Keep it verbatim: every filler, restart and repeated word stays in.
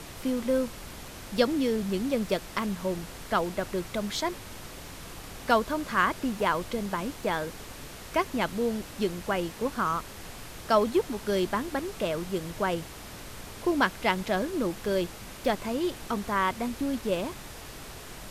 phiêu lưu, giống như những nhân vật anh hùng cậu đọc được trong sách. Cậu thong thả đi dạo trên bãi chợ, các nhà buôn dựng quầy của họ. Cậu giúp một người bán bánh kẹo dựng quầy. Khuôn mặt rạng rỡ nụ cười cho thấy ông ta đang vui vẻ.